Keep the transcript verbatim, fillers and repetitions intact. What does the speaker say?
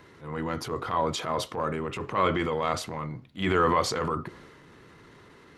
and we went to a college house party, which will probably be the last one either of us ever